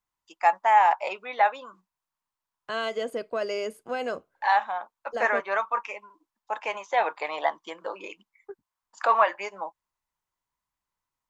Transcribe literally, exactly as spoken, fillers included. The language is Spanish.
que canta Avril Lavigne. Ah, ya sé cuál es. Bueno, Ajá, la pero con- lloro porque, porque ni sé, porque ni la entiendo bien. Es como el ritmo.